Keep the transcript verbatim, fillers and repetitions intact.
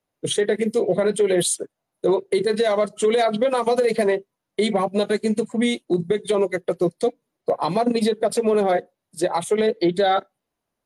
তো সেটা কিন্তু ওখানে চলে এসছে। তো এটা যে আবার চলে আসবে না আমাদের এখানে, এই ভাবনাটা কিন্তু খুবই উদ্বেগজনক একটা তথ্য। তো আমার নিজের কাছে মনে হয় যে আসলে এইটা